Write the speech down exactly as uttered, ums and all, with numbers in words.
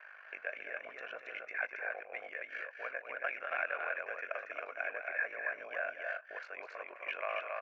غذائية منتجة في الاتحاد الأوروبي، ولكن أيضا على واردات الأغذية والأعلاف الحيوانية، وسيفرض الإجراء